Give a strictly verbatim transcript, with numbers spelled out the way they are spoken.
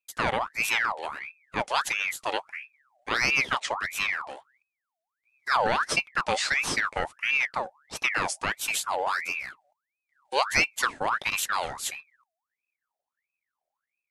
Старым взял, оплатили старым, я не хочу быть зеркалом. А он всегда большой зеркал в приятел, с тебя стать снова один. Вот эти фото и смелся.